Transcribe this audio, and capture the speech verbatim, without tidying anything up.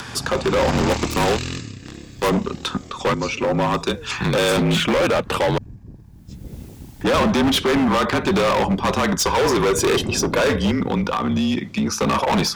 dass Katja da auch eine Woche Traum, Träumer, Schlauma hatte. Ähm, Schleudertrauma. Ja, und dementsprechend war Katja da auch ein paar Tage zu Hause, weil es ihr echt nicht so geil ging und Amelie ging es danach auch nicht so